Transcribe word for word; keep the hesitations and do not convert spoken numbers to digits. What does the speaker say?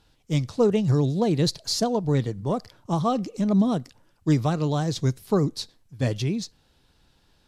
including her latest celebrated book, A Hug in a Mug, Revitalized with Fruits, Veggies,